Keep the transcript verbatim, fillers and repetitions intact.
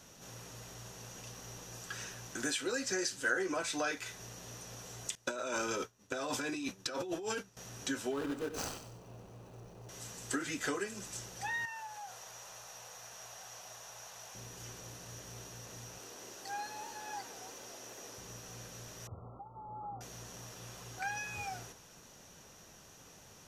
This really tastes very much like uh, Balvenie Doublewood, devoid of its fruity coating.